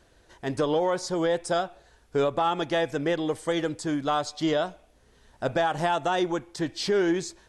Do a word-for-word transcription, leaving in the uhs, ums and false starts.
and Dolores Huerta, who Obama gave the Medal of Freedom to last year, about how they were to choose